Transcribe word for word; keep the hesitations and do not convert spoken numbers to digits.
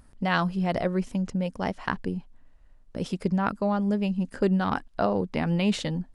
Now he had everything to make life happy. But he could not go on living. He could not. Oh, damnation.